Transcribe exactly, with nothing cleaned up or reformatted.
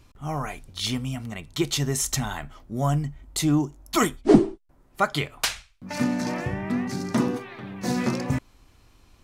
All right, Jimmy, I'm gonna get you this time. One, two, three. Fuck you.